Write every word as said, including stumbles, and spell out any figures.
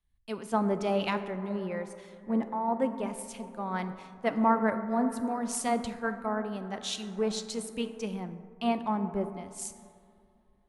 It was on the day after New Year's, when all the guests had gone, that Margaret once more said to her guardian that she wished to speak to him, and on business.